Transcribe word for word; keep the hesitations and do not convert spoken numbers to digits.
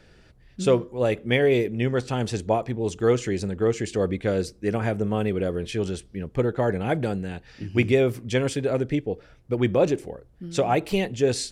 So like Mary numerous times has bought people's groceries in the grocery store because they don't have the money, whatever, and she'll just, you know, put her card in. I've done that. Mm-hmm. We give generously to other people, but we budget for it. Mm-hmm. So I can't just